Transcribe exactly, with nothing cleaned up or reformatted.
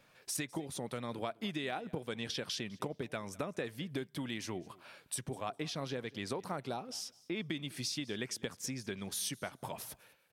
Ces cours sont un endroit idéal pour venir chercher une compétence dans ta vie de tous les jours. Tu pourras échanger avec les autres en classe et bénéficier de l'expertise de nos super profs.